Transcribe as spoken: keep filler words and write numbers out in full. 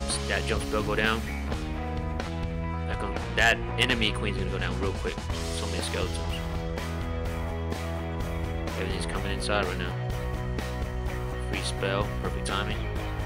That jump spell go down. That, gonna, that enemy queen's gonna go down real quick. So many skeletons. Everything's coming inside right now. Free spell, perfect timing.